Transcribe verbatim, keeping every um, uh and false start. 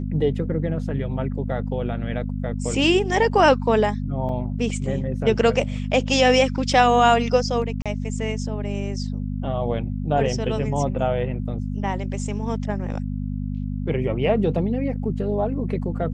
De hecho, creo que nos salió mal Coca-Cola, no era Coca-Cola. Sí, no era Coca-Cola, No, me, ¿viste? me Yo saltó creo que eso. es que yo había escuchado algo sobre K F C, sobre eso. Ah, bueno, Por dale, eso lo empecemos mencioné. otra vez entonces. Dale, empecemos otra nueva. Pero yo había, yo también había escuchado algo que Coca